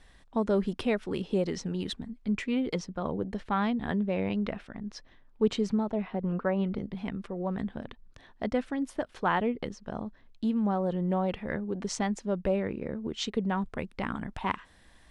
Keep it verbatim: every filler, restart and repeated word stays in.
although he carefully hid his amusement and treated Isabel with the fine, unvarying deference which his mother had ingrained into him for womanhood, a deference that flattered Isabel, even while it annoyed her with the sense of a barrier which she could not break down or pass.